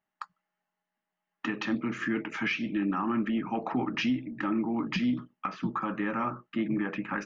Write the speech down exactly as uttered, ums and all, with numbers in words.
Der Tempel führt verschiedene Namen wie Hokko-ji, Gango-ji, Asuka-dera, gegenwärtig heißt